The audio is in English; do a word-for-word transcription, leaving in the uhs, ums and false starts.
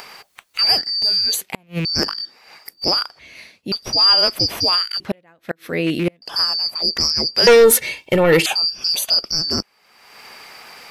and you put it out for free. You didn't bills in order to